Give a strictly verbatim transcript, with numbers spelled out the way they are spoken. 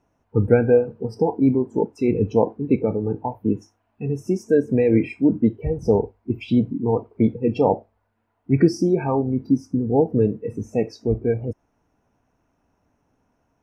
Her brother was not able to obtain a job in the government office, and her sister's marriage would be cancelled if she did not quit her job. We could see how Mickey's involvement as a sex worker has